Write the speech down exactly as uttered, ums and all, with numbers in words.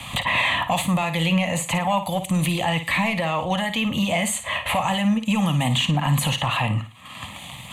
Offenbar gelinge es Terrorgruppen wie Al-Qaida oder dem I S, vor allem junge Menschen anzustacheln.